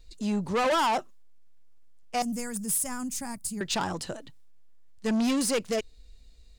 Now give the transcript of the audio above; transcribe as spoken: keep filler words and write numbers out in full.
you grow up, and there's the soundtrack to your childhood. The music that